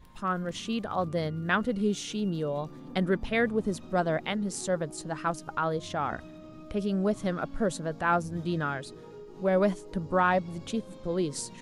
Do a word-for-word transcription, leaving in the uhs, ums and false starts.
upon Rashid al-Din mounted his she-mule and repaired with his brother and his servants to the house of Ali Shar, taking with him a purse of a thousand dinars, wherewith to bribe the chief of police,